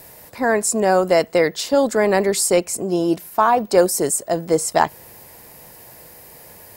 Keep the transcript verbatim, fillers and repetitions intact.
Parents know that their children under six need five doses of this vaccine.